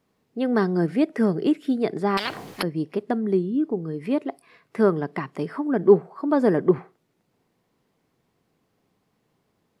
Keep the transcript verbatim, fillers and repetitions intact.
Nhưng mà người viết thường ít khi nhận ra lắm, bởi vì cái tâm lý của người viết lại thường là cảm thấy không là đủ, không bao giờ là đủ.